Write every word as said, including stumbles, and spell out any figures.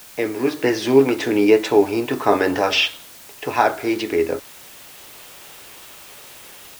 امروز به زور میتونی یه توهین تو کامنتاش تو هر پیجی پیدا